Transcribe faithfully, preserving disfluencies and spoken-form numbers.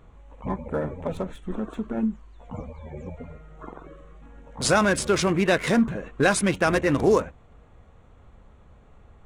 Okay, was sagst du dazu, Ben? Sammelst du schon wieder Krempel? Lass mich damit in Ruhe.